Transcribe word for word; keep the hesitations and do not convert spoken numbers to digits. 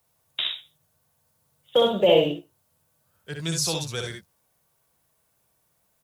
Salisbury. It means Salisbury.